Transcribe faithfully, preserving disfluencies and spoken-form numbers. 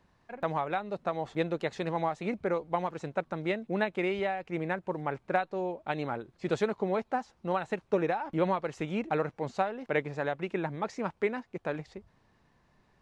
Estamos hablando, estamos viendo qué acciones vamos a seguir, pero vamos a presentar también una querella criminal por maltrato animal. Situaciones como estas no van a ser toleradas y vamos a perseguir a los responsables para que se le apliquen las máximas penas que establece